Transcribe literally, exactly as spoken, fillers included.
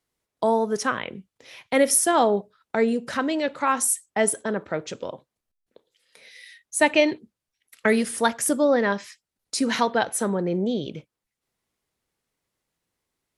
all the time? And if so, are you coming across as unapproachable? Second, are you flexible enough to help out someone in need?